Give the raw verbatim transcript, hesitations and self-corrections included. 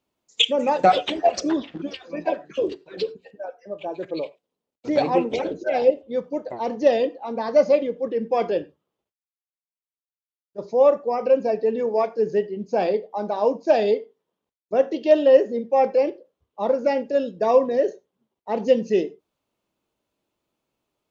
No, not that. Do, do, do, that do. I don't get the name of the other fellow. See, on one side you put urgent, on the other side you put important. The four quadrants, I'll tell you what is it inside. On the outside, vertical is important, horizontal down is urgency.